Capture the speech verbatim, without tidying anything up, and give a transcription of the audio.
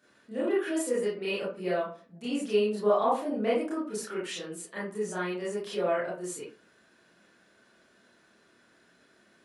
Ludicrous as it may appear, these games were often medical prescriptions and designed as a cure of the sick.